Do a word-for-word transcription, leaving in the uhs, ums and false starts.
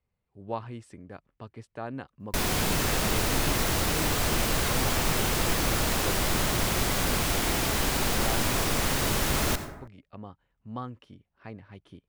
ꯋꯥꯍꯩꯁꯤꯡꯗ ꯄꯥꯀꯤꯁꯇꯥꯟꯅ ꯑꯃ ꯃꯥꯡꯈꯤ ꯍꯥꯏꯅ ꯍꯥꯏꯈꯤ꯫